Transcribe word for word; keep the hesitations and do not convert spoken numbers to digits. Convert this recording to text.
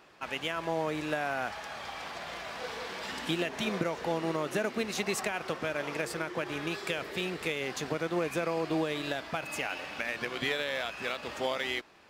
Vediamo il, il timbro con uno zero quindici di scarto per l'ingresso in acqua di Nick Fink e cinquantadue zero due il parziale. Beh, devo dire ha tirato fuori